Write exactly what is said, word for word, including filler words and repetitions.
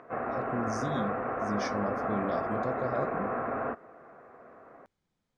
Hatten Sie sie schon am frühen Nachmittag gehalten?